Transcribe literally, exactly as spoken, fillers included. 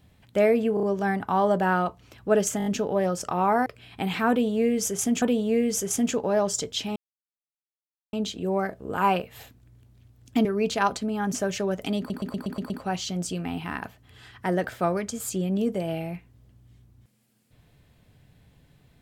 There you will learn all about what essential oils are and how to use essential, to use essential oils to change your life. And to reach out to me on social with any questions you may have. I look forward to seeing you there.